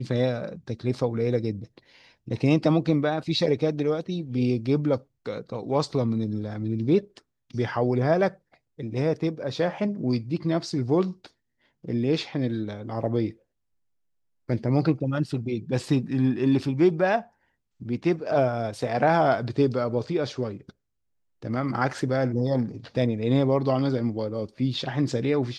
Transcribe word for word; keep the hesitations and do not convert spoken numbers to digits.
فهي تكلفة قليلة جدا. لكن انت ممكن بقى في شركات دلوقتي بيجيب لك واصلة من ال- من البيت، بيحولها لك اللي هي تبقى شاحن، ويديك نفس الفولت اللي يشحن ال- العربية. فانت ممكن كمان في البيت، بس ال- اللي في البيت بقى بتبقى سعرها بتبقى بطيئة شوية. تمام، عكس بقى اللي هي التانية، لان هي برضه عاملة زي الموبايلات، في شاحن سريع وفي